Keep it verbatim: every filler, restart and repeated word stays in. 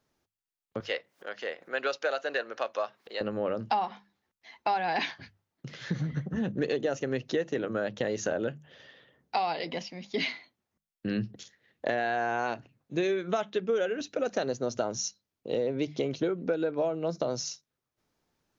Okej, okay, okej. Okay. Men du har spelat en del med pappa genom åren? Ja, ja det har jag. Ganska mycket till och med, kan jag gissa, eller? Ja, det är ganska mycket. Mm. Eh, du, vart började du spela tennis någonstans? Eh, vilken klubb eller var någonstans?